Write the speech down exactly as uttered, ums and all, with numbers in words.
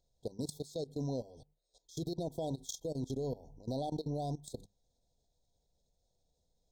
on this forsaken world, she did not find it strange at all when the landing ramps of